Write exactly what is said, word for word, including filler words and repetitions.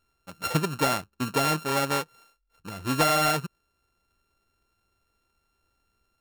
David's gone. He's gone forever. No, he's all right.